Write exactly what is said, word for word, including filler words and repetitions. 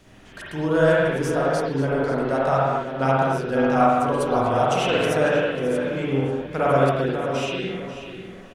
które wystawił wspólnego kandydata na prezydenta Wrocławia. Dzisiaj chcę w imieniu Prawa i Sprawiedliwości